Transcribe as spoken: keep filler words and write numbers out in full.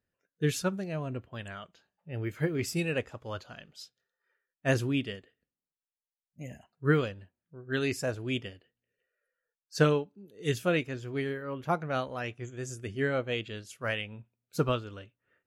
There's something I wanted to point out, and we've heard, we've seen it a couple of times, as we did. Yeah. Ruin released as we did. So it's funny because we're talking about like this is the hero of ages writing, supposedly,